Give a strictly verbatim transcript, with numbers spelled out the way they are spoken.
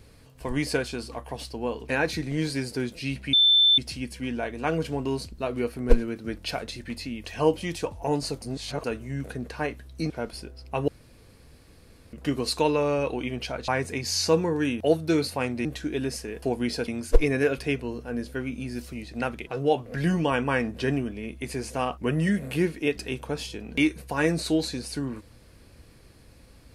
for researchers across the world. It actually uses those G P T three like language models like we are familiar with with ChatGPT to help you to answer questions that you can type in purposes. And Google Scholar or even ChatGPT provides a summary of those findings to elicit for researching in a little table, and it's very easy for you to navigate. And what blew my mind genuinely it is that when you give it a question, it finds sources through